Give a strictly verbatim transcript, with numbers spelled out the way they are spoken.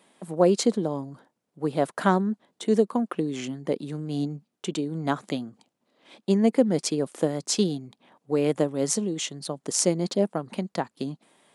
have waited long, we have come to the conclusion that you mean to do nothing. In the Committee of thirteen, where the resolutions of the Senator from Kentucky